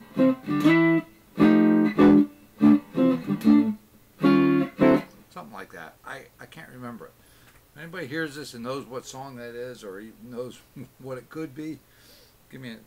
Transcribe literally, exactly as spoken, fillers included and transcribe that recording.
Something like that. I, I can't remember it. If anybody hears this and knows what song that is, or even knows what it could be, give me a,